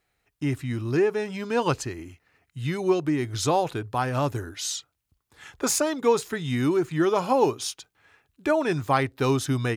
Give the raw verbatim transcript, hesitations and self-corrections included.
If you live in humility, you will be exalted by others. The same goes for you if you're the host. Don't invite those who make